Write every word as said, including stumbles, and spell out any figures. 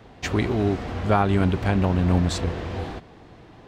which we all value and depend on enormously.